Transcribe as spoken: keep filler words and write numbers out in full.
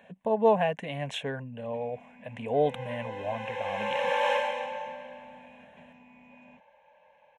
But Bobo had to answer no, and the old man wandered on again.